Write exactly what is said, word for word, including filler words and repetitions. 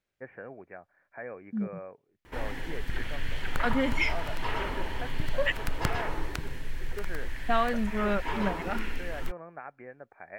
神武将，还有一个叫夜之生的。啊对对。他基本就不赖，就是。然后你就冷了。对啊，又能拿别人的牌，